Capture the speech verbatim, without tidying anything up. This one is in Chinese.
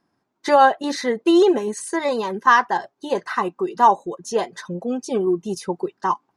这亦是第一枚私人研发的液态轨道火箭成功进入地球轨道。